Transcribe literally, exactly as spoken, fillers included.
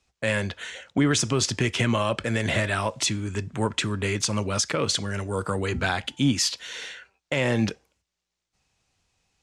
And we were supposed to pick him up and then head out to the Warped Tour dates on the West Coast. And we're going to work our way back east. And